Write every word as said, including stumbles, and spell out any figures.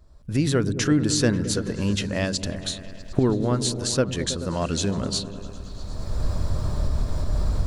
These are the true descendants of the ancient Aztecs, who were once the subjects of the Montezumas.